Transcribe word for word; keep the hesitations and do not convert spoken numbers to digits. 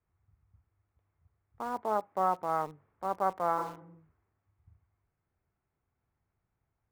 папа папа па па па